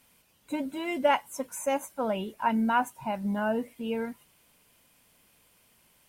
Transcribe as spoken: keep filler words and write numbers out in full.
To do that successfully, I must have no fear of